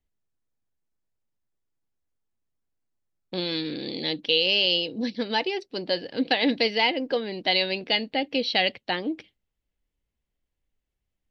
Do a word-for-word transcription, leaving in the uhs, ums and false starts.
Mm, ok, bueno, varios puntos. Para empezar, un comentario. Me encanta que Shark Tank